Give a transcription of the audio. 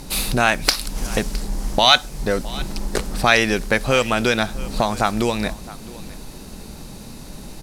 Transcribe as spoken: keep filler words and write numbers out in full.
ได้ไอ้บอสเดี๋ยวไฟเดี๋ยวไปเพิ่มมาด้วยนะสองสามดวงเนี่ย